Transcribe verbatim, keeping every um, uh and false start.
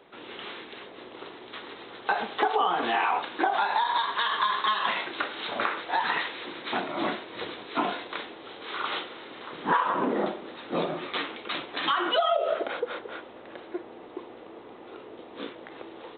Uh, come on now. Come on. Uh,